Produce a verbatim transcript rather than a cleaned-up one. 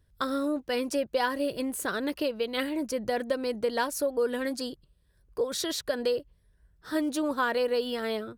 आउं पंहिंजे प्यारे इंसान खे विञाइण जे दर्द में दिलासो ॻोल्हण जी कोशिश कंदे हंजूं हारे रही आहियां।